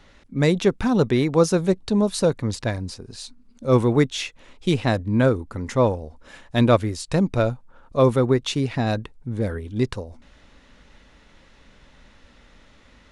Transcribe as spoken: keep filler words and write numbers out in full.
Major Pallaby was a victim of circumstances, over which he had no control, and of his temper, over which he had very little.